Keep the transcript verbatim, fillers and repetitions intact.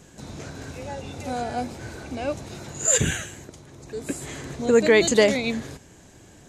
Uh, nope. Just you look great today. Dream.